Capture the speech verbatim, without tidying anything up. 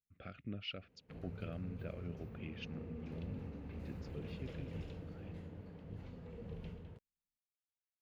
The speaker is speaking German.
Partnerschaftsprogramm der Europäischen Union bietet solche Gelegenheiten.